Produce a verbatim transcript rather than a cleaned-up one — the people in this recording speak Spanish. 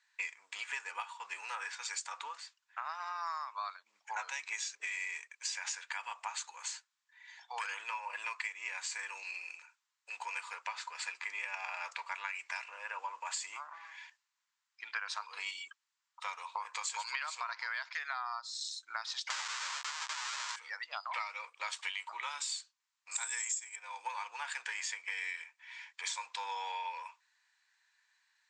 eh, vive debajo de una de esas estatuas. Ah, vale. Trata de que eh, se acercaba a Pascuas. Joder. Pero él no, él no quería ser un, un conejo de Pascuas. Él quería tocar la guitarra, era o algo así. Ah, qué interesante. Y, claro, Joder. entonces... Pues mira, eso, para que veas que las, las estatuas del día a día, ¿no? Claro, las películas... Nadie dice que no... Bueno, alguna gente dice que, que son todo...